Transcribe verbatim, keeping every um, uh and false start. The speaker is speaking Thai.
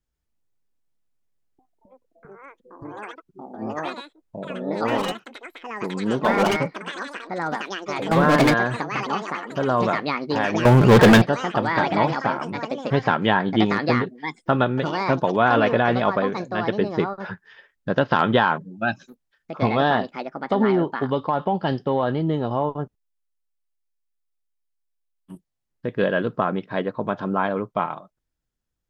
ผมนึกออกแล้วถ้าเราแบบว่านะถ้าเราแบบแผนงรู้แต่มันก็จำกัดเนาะสามให้สามอย่างจริงๆถ้ามันไม่ถ้าบอกว่าอะไรก็ได้นี่เอาไปน่าจะเป็นสิบแต่ถ้าสามอย่างผมว่าผมว่าต้องมีอุปกรณ์ป้องกันตัวนิดนึงอะเพราะจะเกิดอะไรหรือเปล่ามีใครจะเข้ามาทำร้ายเราหรือเปล่า